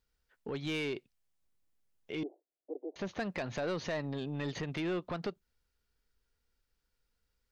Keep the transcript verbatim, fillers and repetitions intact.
Oye, eh, ¿por qué estás tan cansado? O sea, en el, en el sentido, ¿cuánto